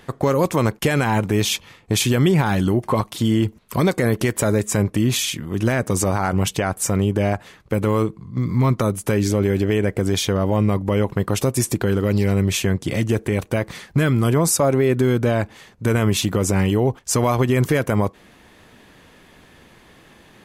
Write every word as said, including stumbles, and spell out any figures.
Akkor ott van a Kenard és, és ugye a Mihajluk, aki annak ellenére kétszázegy centis, hogy lehet azzal hármast játszani, de például mondtad te is, Zoli, hogy a védekezésével vannak bajok, még a statisztikailag annyira nem is jön ki, egyetértek, nem nagyon szarvédő, de, de nem is igazán jó. Szóval, hogy én féltem a